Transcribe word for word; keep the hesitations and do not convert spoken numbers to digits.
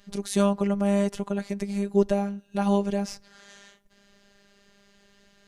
Instrucción con los maestros, con la gente que ejecuta las obras.